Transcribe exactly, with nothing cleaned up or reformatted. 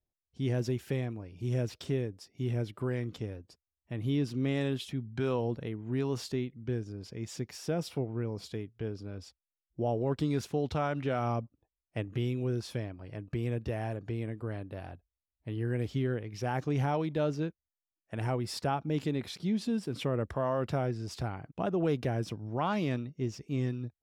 He has a family. He has kids. He has grandkids. And he has managed to build a real estate business, a successful real estate business, while working his full-time job and being with his family and being a dad and being a granddad. And you're going to hear exactly how he does it and how he stopped making excuses and started to prioritize his time. By the way, guys, Ryan is in